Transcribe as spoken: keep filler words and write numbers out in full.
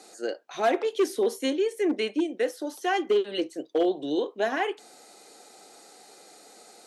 Halbuki sosyalizm dediğinde sosyal devletin olduğu ve her